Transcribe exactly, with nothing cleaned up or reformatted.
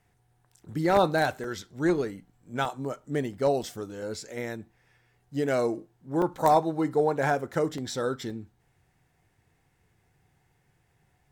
beyond that, there's really not m- many goals for this. And, you know, we're probably going to have a coaching search, and